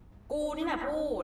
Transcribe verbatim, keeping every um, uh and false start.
กูนี่แหละพูด